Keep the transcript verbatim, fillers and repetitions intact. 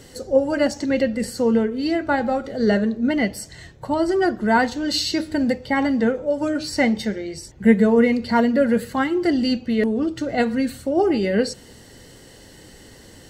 overestimated the solar year by about eleven minutes, causing a gradual shift in the calendar over centuries. Gregorian calendar refined the leap year rule to every four years.